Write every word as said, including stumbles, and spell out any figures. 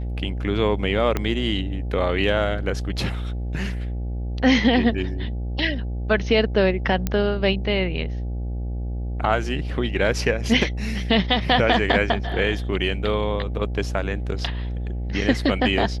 que incluso me iba a dormir y todavía la escuchaba. Sí, sí, sí. Por cierto, el canto veinte de diez. Ah, sí, uy, gracias. Gracias, gracias. Ve descubriendo dotes, talentos eh, bien escondidos.